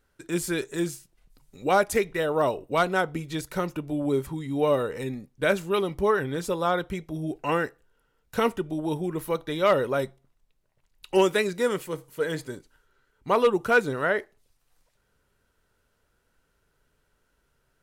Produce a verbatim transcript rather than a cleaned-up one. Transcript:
it's a, it's why take that route? Why not be just comfortable with who you are? And that's real important. There's a lot of people who aren't comfortable with who the fuck they are. Like on Thanksgiving, for for instance, my little cousin, right?